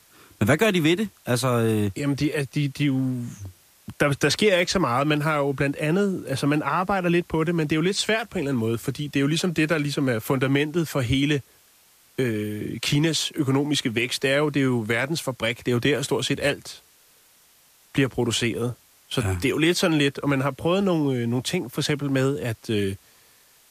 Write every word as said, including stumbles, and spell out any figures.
Men hvad gør de ved det? Altså, øh... Jamen, de, de, de jo... Der, der sker ikke så meget. Man har jo blandt andet... Altså, man arbejder lidt på det, men det er jo lidt svært på en eller anden måde, fordi det er jo ligesom det, der ligesom er fundamentet for hele øh, Kinas økonomiske vækst. Det er jo, det er jo verdens fabrik. Det er jo der stort set alt bliver produceret. Så ja. Det er jo lidt sådan lidt... Og man har prøvet nogle, øh, nogle ting, for eksempel med, at... Øh,